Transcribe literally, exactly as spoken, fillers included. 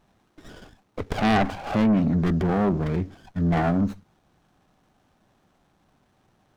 A cat hanging in the doorway announced